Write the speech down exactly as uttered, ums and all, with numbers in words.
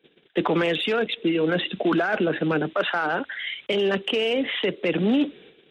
de Comercio expidió una circular la semana pasada en la que se permite